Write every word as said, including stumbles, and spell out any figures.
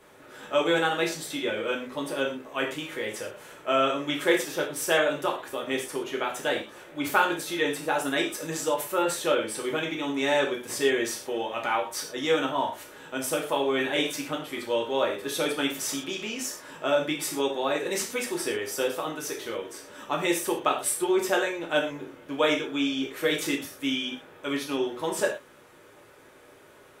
Uh, we're an animation studio and content and I P creator, uh, and we created a show called Sarah and Duck that I'm here to talk to you about today. We founded the studio in two thousand eight, and this is our first show, so we've only been on the air with the series for about a year and a half, and so far we're in eighty countries worldwide. The show's made for C B B S, uh, B B C Worldwide, and it's a preschool series, so it's for under six-year-olds. I'm here to talk about the storytelling and the way that we created the original concept.